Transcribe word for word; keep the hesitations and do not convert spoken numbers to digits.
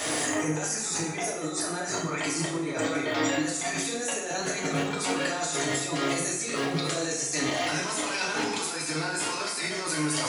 Tendrás que suscribirse a los dos canales como requisito obligatorio. Las suscripciones te darán treinta puntos por cada suscripción, es decir, un total de sesenta. Además, para ganar puntos adicionales podrás seguirnos en nuestra